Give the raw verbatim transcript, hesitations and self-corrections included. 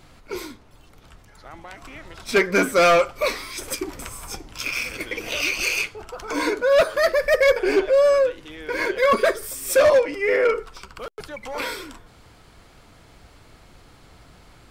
Check this out. It was so huge. What's your point?